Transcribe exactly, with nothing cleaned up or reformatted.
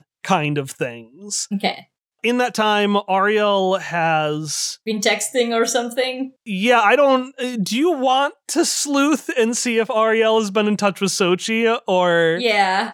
kind of things. Okay. In that time, Ariel has... been texting or something? Yeah, I don't... Do you want to sleuth and see if Ariel has been in touch with Sochi, or... Yeah.